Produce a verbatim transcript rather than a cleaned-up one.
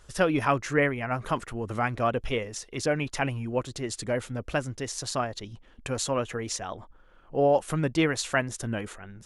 To tell you how dreary and uncomfortable the Vanguard appears is only telling you what it is to go from the pleasantest society to a solitary cell, or from the dearest friends to no friends.